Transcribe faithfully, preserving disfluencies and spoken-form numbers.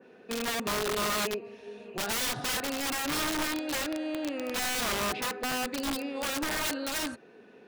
وآخرين منهم لما يلحق بهم وهو العزيز